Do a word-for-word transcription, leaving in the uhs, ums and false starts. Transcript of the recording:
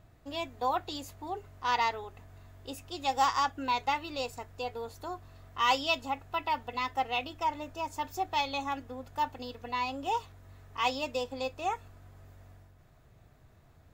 दो टीस्पून अरारोट। इसकी जगह आप मैदा भी ले सकते हैं दोस्तों। आइए झटपट अब बनाकर रेडी कर लेते हैं। सबसे पहले हम दूध का पनीर बनाएंगे। आइए देख लेते हैं।